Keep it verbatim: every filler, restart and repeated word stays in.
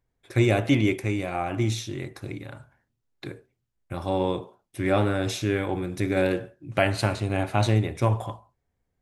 可以啊，地理也可以啊，历史也可以啊，对。然后主要呢是我们这个班上现在发生一点状况。